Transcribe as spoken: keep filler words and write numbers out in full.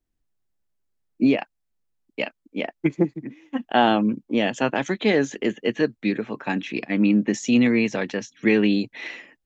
Yeah, yeah, yeah. Um, yeah, South Africa is is it's a beautiful country. I mean, the sceneries are just really